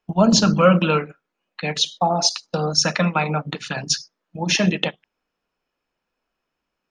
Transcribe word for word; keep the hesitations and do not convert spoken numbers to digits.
Once a burglar gets past the second line of defense, motion detectors